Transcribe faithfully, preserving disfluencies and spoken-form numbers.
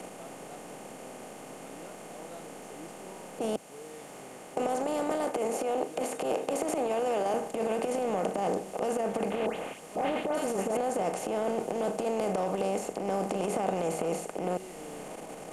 Y lo que más me llama la atención es que ese señor de verdad yo creo que es inmortal, o sea, porque hace todas sus escenas de acción, no tiene dobles, no utiliza arneses, no